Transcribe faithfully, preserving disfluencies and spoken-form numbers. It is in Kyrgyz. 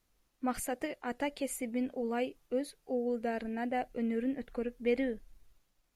Максаты ата кесибин улай өз уулдарына да өнөрүн өткөрүп берүү.